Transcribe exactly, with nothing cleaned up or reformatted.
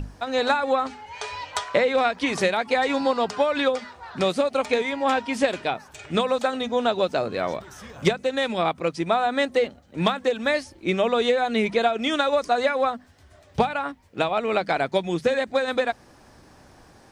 El agua, ellos aquí, ¿será que hay un monopolio? Nosotros que vivimos aquí cerca, no nos dan ninguna gota de agua. Ya tenemos aproximadamente más del mes y no lo llega ni siquiera ni una gota de agua para lavarlo la cara. Como ustedes pueden ver.